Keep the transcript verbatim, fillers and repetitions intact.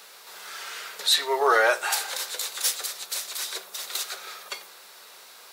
see where we're at.